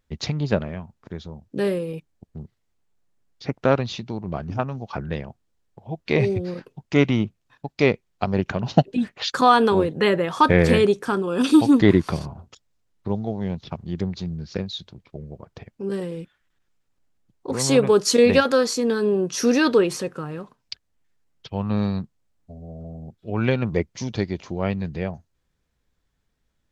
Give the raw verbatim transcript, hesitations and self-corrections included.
챙기잖아요. 그래서 네. 음, 색다른 시도를 많이 하는 것 같네요. 헛개, 오, 헛개리, 헛개 아메리카노? 어, 리카노, 네네, 네, 헛개 리카노요. 헛개리카. 그런 거 보면 참 이름 짓는 센스도 좋은 것 같아요. 네. 혹시 그러면은, 뭐 네, 즐겨 드시는 주류도 있을까요? 저는, 어, 원래는 맥주 되게 좋아했는데요.